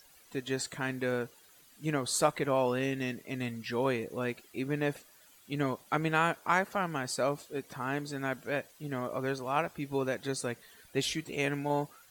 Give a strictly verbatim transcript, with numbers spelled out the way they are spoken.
to just kind of, you know, suck it all in and, and enjoy it. Like, even if, you know, I mean, I, I find myself at times, and I bet, you know, oh, there's a lot of people that just like, they shoot the animal,